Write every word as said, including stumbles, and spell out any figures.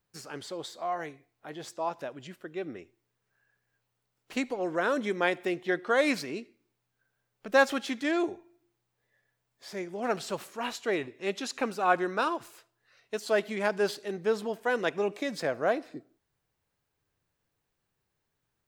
Jesus, I'm so sorry. I just thought that. Would you forgive me? People around you might think you're crazy, but that's what you do. Say, Lord, I'm so frustrated. And it just comes out of your mouth. It's like you have this invisible friend like little kids have, right?